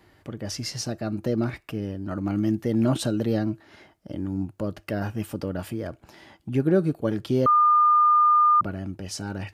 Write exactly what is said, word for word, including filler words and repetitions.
porque así se sacan temas que normalmente no saldrían en un podcast de fotografía. Yo creo que cualquier... para empezar a